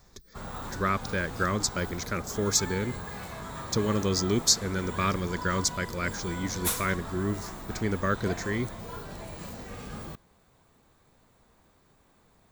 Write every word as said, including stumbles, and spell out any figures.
drop that ground spike and just kind of force it in to one of those loops, and then the bottom of the ground spike will actually usually find a groove between the bark of the tree.